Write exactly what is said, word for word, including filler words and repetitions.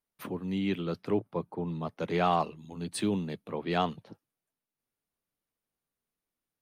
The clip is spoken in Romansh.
furnir la truppa cun material, muniziun e proviant.